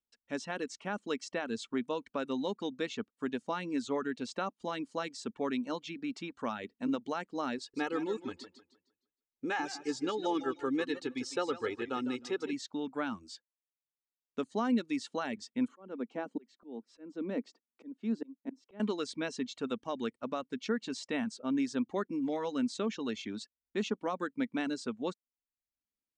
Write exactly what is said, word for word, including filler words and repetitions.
has had its Catholic status revoked by the local bishop for defying his order to stop flying flags supporting L G B T pride and the Black Lives Matter movement. Mass is no longer permitted to be celebrated on nativity school grounds. The flying of these flags in front of a Catholic school sends a mixed, confusing, and scandalous message to the public about the Church's stance on these important moral and social issues, Bishop Robert McManus of Worcester